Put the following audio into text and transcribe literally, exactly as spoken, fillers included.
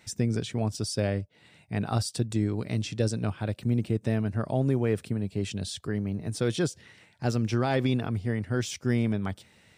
things that she wants to say and us to do, and she doesn't know how to communicate them, and her only way of communication is screaming. And so it's just, as I'm driving, I'm hearing her scream, and my